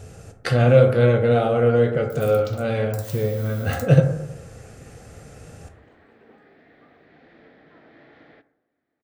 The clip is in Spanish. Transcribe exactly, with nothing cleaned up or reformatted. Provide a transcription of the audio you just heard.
Claro, claro, claro, ahora lo he captado. Ah, sí, bueno.